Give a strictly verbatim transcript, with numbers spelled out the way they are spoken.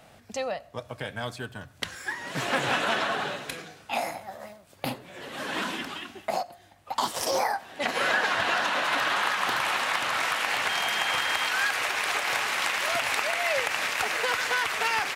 Do it. Okay, now it's your turn.